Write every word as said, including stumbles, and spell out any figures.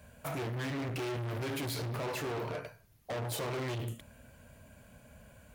The agreement gave religious and cultural autonomy